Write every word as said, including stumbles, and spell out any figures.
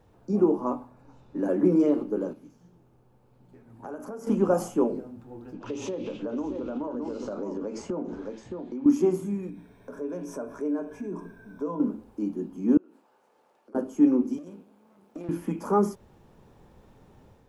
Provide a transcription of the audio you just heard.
il aura la lumière de la vie. À la transfiguration qui précède l'annonce de la mort et de sa résurrection, et où Jésus révèle sa vraie nature d'homme et de Dieu, Matthieu nous dit, il fut transfiguré